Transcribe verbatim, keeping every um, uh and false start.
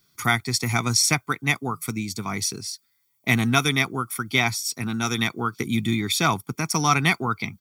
practice to have a separate network for these devices and another network for guests and another network that you do yourself. But that's a lot of networking.